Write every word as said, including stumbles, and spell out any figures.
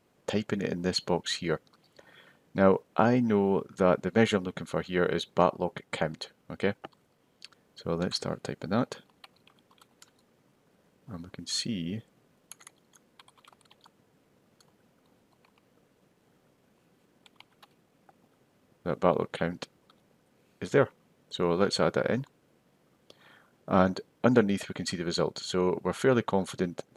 typing it in this box here. Now I know that the measure I'm looking for here is Batlock count. Okay, so let's start typing that, and we can see that Batlock count is there. So let's add that in, and underneath we can see the result. So we're fairly confident